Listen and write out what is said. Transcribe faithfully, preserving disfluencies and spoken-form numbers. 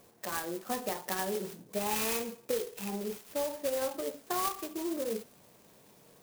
curry, because their curry is damn thick and it's so flavorful, it's so freaking good.